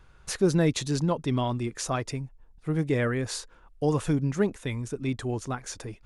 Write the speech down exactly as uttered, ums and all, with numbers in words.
Laska's nature does not demand the exciting, the gregarious, or the food and drink things that lead towards laxity.